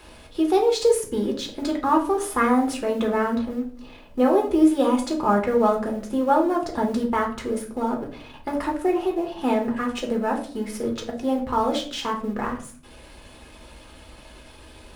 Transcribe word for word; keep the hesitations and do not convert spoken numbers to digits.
He finished his speech, and an awful silence reigned around him. No enthusiastic ardor welcomed the well-loved Undie back to his club, and comforted him after the rough usage of the unpolished Chaffanbrass.